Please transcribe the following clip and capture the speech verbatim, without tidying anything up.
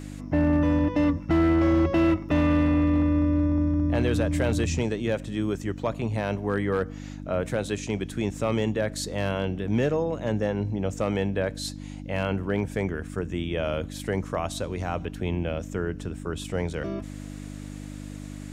And there's that transitioning that you have to do with your plucking hand, where you're uh, transitioning between thumb index and middle, and then you know thumb index and ring finger for the uh, string cross that we have between uh, third to the first strings there.